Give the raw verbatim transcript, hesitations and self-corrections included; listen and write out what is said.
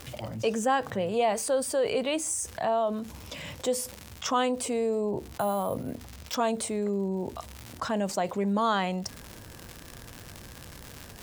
points. Exactly, yeah. So so it is um, just trying to um, trying to kind of like remind